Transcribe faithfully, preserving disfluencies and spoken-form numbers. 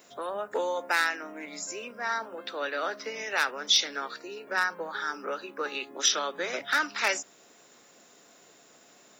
با برنامه‌ریزی و مطالعات روانشناختی و با همراهی با یک مشاور هم پذیر